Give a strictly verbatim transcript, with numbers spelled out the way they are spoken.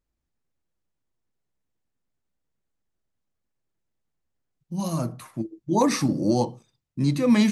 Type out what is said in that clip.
哇，土拨鼠，你这么一